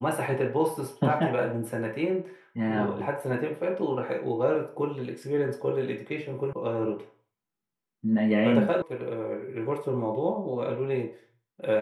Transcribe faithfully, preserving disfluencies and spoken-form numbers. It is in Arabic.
مسحت البوستس بتاعتي بقى من سنتين ياه! ولحد سنتين فاتوا وراح وغيّرت كل الexperience كل الeducation كله غيّرته. ن يا عيني. فدخلت آآ reverse الموضوع وقالوا لي آآ